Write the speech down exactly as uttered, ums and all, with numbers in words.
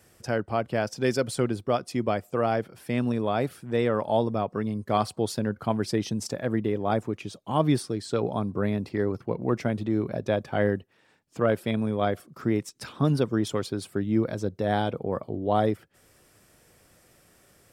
Tired Podcast. Today's episode is brought to you by Thrive Family Life. They are all about bringing gospel-centered conversations to everyday life, which is obviously so on brand here with what we're trying to do at Dad Tired. Thrive Family Life creates tons of resources for you as a dad or a wife.